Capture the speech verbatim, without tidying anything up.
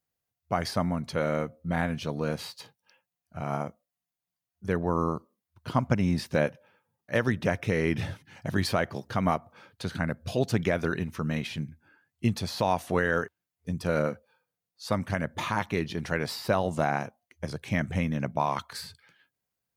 by someone to manage a list. Uh, there were companies that every decade, every cycle come up to kind of pull together information into software, into some kind of package and try to sell that as a campaign in a box.